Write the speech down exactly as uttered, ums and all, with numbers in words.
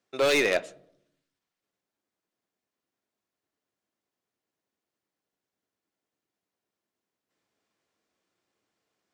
Dos ideas.